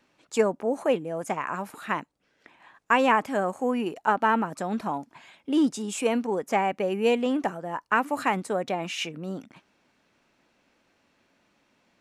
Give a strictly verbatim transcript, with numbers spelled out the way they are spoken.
就不会留在阿富汗。阿亚特呼吁奥巴马总统立即宣布在北约领导的阿富汗作战使命。